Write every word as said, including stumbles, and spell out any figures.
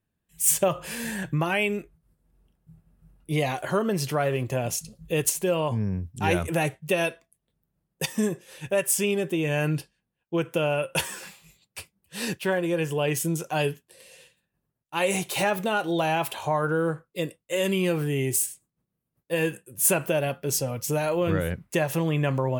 So mine, yeah, Herman's driving test. It's still, mm, yeah. I that that that scene at the end with the trying to get his license. I I have not laughed harder in any of these except that episode. So that one right. definitely number one